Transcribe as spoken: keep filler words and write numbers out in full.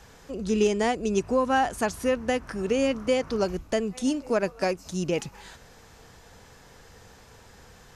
Елена Миникова сарсырда кыры эрде тулагыттан кийин коракка киирер.